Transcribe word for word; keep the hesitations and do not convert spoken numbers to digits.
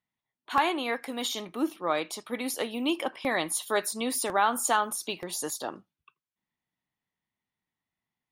Pioneer commissioned Boothroyd to produce a unique appearance for its new surround sound speaker system.